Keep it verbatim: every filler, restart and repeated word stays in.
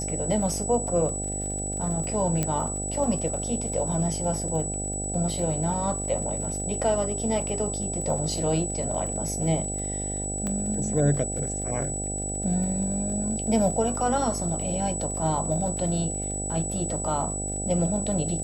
ですけど、でもすごくあの興味が興味っていうか聞いててお話はすごい面白いなって思います。理解はできないけど聞いてて面白いっていうのはありますね。うん、それは良かったです。はい。うーんでもこれからその エーアイ とかもう本当に アイティー とかでも本当に理